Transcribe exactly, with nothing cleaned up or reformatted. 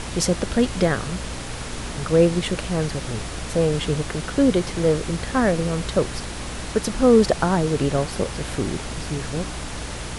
She set the plate down and gravely shook hands with me, saying she had concluded to live entirely on toast, but supposed I would eat all sorts of food, as usual.